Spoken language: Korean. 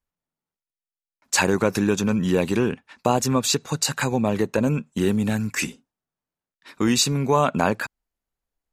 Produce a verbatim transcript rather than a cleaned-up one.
자료가 들려주는 이야기를 빠짐없이 포착하고 말겠다는 예민한 귀, 의심과 날카